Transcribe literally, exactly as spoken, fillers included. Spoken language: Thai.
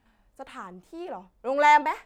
สถานที่เหรอโรงแรมไหม